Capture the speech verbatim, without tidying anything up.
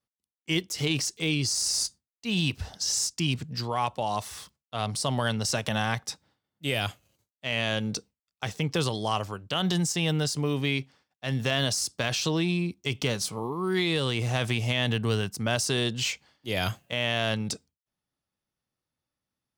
it takes a steep, steep drop off um, somewhere in the second act. Yeah. And I think there's a lot of redundancy in this movie. And then especially it gets really heavy handed with its message. Yeah. And